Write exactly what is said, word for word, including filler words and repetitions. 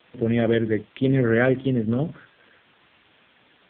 ponía a ver de quién es real, quién es no.